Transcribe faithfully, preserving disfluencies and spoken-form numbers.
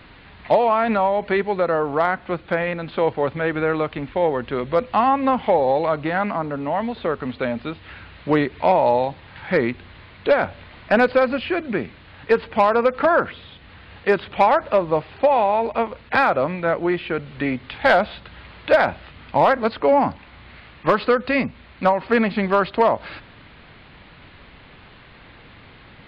Oh, I know, people that are racked with pain and so forth, maybe they're looking forward to it. But on the whole, again, under normal circumstances, we all hate death. And it's as it should be. It's part of the curse. It's part of the fall of Adam that we should detest death. All right, let's go on. Verse thirteen. No, finishing verse twelve.